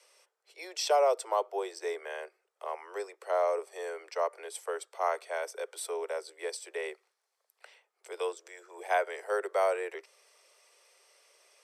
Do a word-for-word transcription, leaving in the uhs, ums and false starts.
huge shout out to my boy Zay, man. I'm really proud of him dropping his first podcast episode as of yesterday. For those of you who haven't heard about it or